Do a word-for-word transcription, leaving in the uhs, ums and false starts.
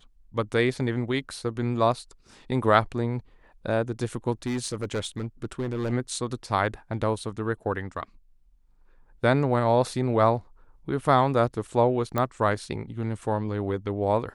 but days and even weeks have been lost in grappling uh, the difficulties of adjustment between the limits of the tide and those of the recording drum. Then, when all seemed well, we found that the flow was not rising uniformly with the water.